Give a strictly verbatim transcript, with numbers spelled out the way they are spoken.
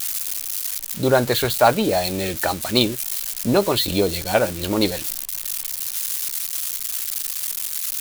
Durante su estadía en el Campanil, no consiguió llegar al mismo nivel.